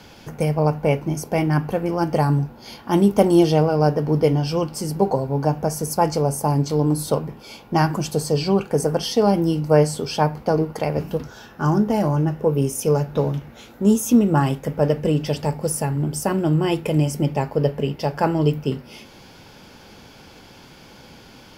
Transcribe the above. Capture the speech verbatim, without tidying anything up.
Zahtevala petnaest pa je napravila dramu. Anita nije želela da bude na žurci zbog ovoga, pa se svađala sa Anđelom u sobi. Nakon što se žurka završila, njih dvoje su šaputali u krevetu, a onda je ona povisila ton. Nisi mi majka pa da pričaš tako sa mnom. Sa mnom majka ne smije tako da priča, a kamoli ti.